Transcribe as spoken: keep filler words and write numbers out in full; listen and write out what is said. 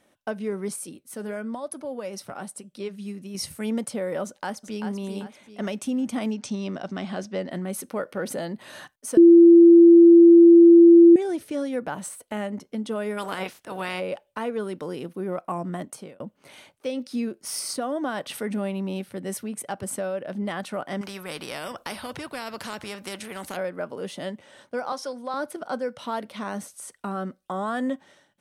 of your receipt. So there are multiple ways for us to give you these free materials, us being us me being, us being and my teeny tiny team of my husband and my support person. So really feel your best and enjoy your life the way I really believe we were all meant to. Thank you so much for joining me for this week's episode of Natural M D Radio. I hope you'll grab a copy of The Adrenal Thyroid Revolution. There are also lots of other podcasts um, on